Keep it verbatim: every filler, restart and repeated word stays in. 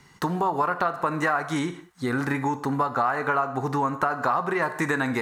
ತುಂಬ ಒರಟಾದ ಪಂದ್ಯ ಆಗಿ ಎಲ್ರಿಗೂ ತುಂಬ ಗಾಯಗಳಾಗಬಹುದು ಅಂತ ಗಾಬರಿ ಆಗ್ತಿದೆ ನನಗೆ.